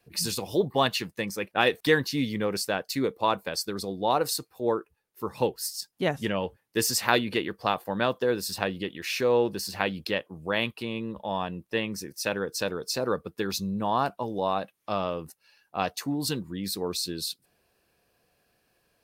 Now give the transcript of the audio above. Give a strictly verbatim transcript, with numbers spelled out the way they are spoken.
because there's a whole bunch of things. Like I guarantee you, you noticed that too at PodFest. There was a lot of support for hosts. Yes. You know, this is how you get your platform out there. This is how you get your show. This is how you get ranking on things, et cetera, et cetera, et cetera. But there's not a lot of uh, tools and resources